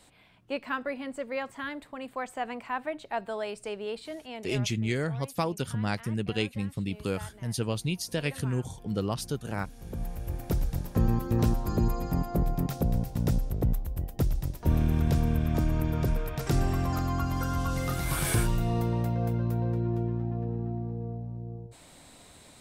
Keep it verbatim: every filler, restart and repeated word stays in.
Get comprehensive real-time twenty-four seven coverage of the latest aviation and. De ingenieur had fouten gemaakt in de berekening van die brug en ze was niet sterk genoeg om de last te dragen.